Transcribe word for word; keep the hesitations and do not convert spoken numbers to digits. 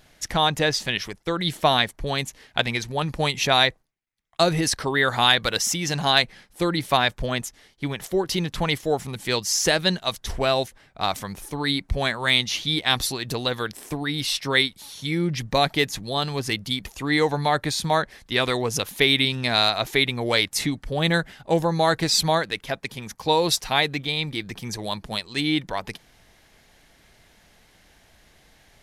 His contest finished with thirty-five points. I think is one point shy of his career high, but a season high, thirty-five points. He went fourteen of twenty-four from the field, seven of twelve uh, from three-point range. He absolutely delivered three straight huge buckets. One was a deep three over Marcus Smart. The other was a fading uh, a fading away two-pointer over Marcus Smart that kept the Kings close, tied the game, gave the Kings a one-point lead, brought the